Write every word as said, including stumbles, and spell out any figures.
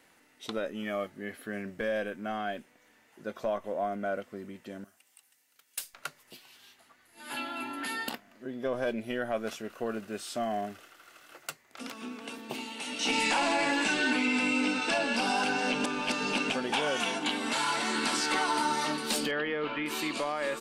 so that, you know, if, if you're in bed at night, the clock will automatically be dimmer. We can go ahead and hear how this recorded this song. Pretty good. Stereo D C bias.